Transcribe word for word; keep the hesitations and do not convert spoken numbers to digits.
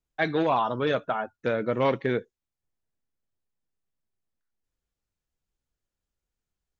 قاعد جوه عربيه بتاعت جرار كده.